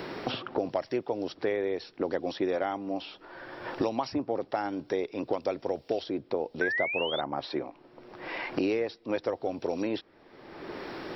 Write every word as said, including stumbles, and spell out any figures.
Compartir con ustedes lo que consideramos lo más importante en cuanto al propósito de esta programación, y es nuestro compromiso